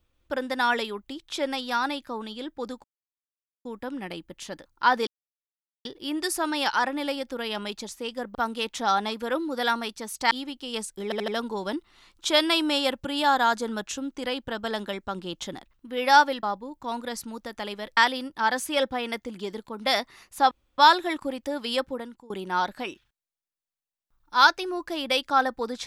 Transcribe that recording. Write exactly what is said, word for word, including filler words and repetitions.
பிறந்த நாளையொட்டி சென்னை யானைக்கவுனியில் பொதுக்கூட்டம் நடைபெற்றது. அதில் இந்து சமய அறநிலையத்துறை அமைச்சர் சேகர் பங்கேற்ற அனைவரும் முதலமைச்சர் EV K S Elangovan, Chennai mayor Priya Rajan மற்றும் திரை பிரபலங்கள் பங்கேற்றனர். விழாவில் பாபு, காங்கிரஸ் மூத்த தலைவர் ஸ்டாலின் அரசியல் பயணத்தில் எதிர்கொண்ட சவால்கள் குறித்து வியப்புடன் கூறினார்கள். அதிமுக இடைக்கால பொதுச்